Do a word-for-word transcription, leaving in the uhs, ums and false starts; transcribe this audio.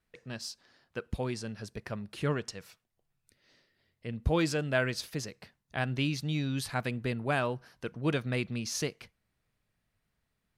sickness that poison has become curative. In poison there is physic, and these news having been well that would have made me sick,